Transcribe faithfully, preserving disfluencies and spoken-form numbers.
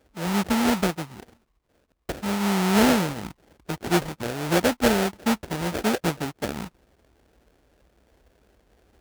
one thing I beg of you, tell no one that you have a little bird who tells you everything.